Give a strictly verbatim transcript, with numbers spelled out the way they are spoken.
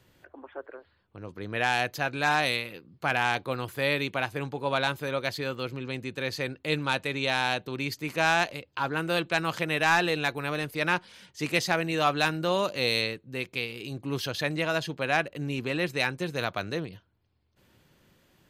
con vosotros. Bueno, primera charla eh, para conocer y para hacer un poco balance de lo que ha sido dos mil veintitrés en, en materia turística. Eh, hablando del plano general, en la Comunidad Valenciana sí que se ha venido hablando eh, de que incluso se han llegado a superar niveles de antes de la pandemia.